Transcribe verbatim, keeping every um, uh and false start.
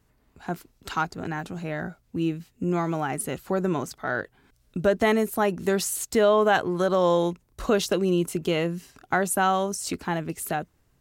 have talked about natural hair. We've normalized it for the most part. But then it's like there's still that little push that we need to give ourselves to kind of accept